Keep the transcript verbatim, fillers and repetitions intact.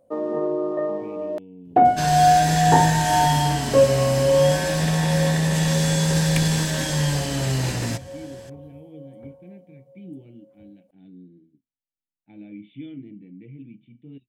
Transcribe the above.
Es tan atractivo al, al, al, a la visión, ¿entendés? El bichito de